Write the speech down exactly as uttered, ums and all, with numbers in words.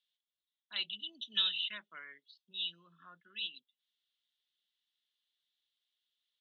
I didn't know shepherds knew how to read.